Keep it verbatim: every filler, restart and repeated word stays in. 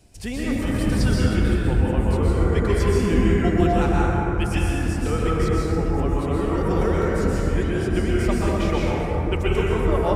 Steen refused to delete from photo because he knew what would happen. This is a disturbing scene from photo of American civilians doing something shocking. The photographer